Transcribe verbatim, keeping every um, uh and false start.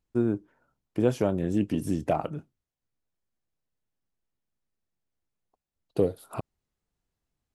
是比较喜欢年纪比自己大的。对，